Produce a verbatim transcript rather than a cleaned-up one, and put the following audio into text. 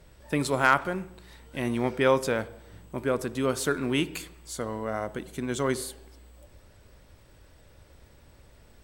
Things will happen, and you won't be able to won't be able to do a certain week. So, uh, but you can. There's always